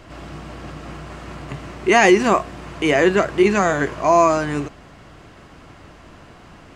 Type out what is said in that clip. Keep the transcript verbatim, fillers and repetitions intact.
Yeah, these are, yeah, these are, these are all new.